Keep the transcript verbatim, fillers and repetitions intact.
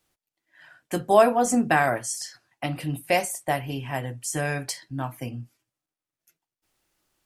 The boy was embarrassed, and confessed that he had observed nothing.